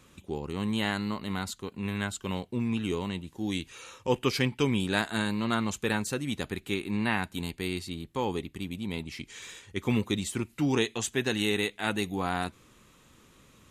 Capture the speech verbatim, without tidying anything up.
cuore. Ogni anno ne, masco, ne nascono un milione, di cui ottocentomila eh, non hanno speranza di vita perché nati nei paesi poveri, privi di medici e comunque di strutture ospedaliere adeguate.